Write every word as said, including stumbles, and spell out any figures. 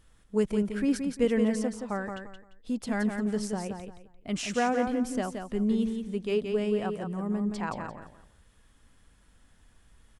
With increased bitterness of heart, he turned from the sight, and shrouded himself beneath the gateway of the Norman Tower.